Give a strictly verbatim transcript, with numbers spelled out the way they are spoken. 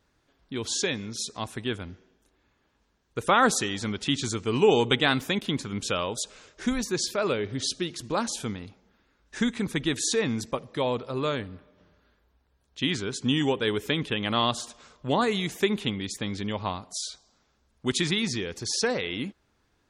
Your sins are forgiven. The Pharisees and the teachers of the law began thinking to themselves, who is this fellow who speaks blasphemy? Who can forgive sins but God alone? Jesus knew what they were thinking and asked, why are you thinking these things in your hearts? Which is easier, to say,